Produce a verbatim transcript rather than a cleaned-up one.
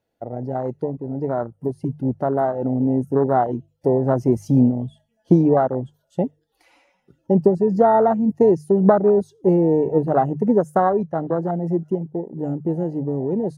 Raya de todo, empiezan a llegar prostitutas, ladrones, drogadictos, asesinos, jíbaros, ¿sí? Entonces ya la gente de estos barrios, eh, o sea, la gente que ya estaba habitando allá en ese tiempo, ya empieza a decir, bueno,